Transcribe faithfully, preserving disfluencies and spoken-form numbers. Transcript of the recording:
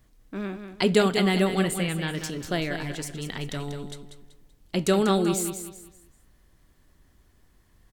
Mm-hmm. I don't, I don't, and I don't want to say I'm not a team player. player. I just mean I don't, I don't, I don't always,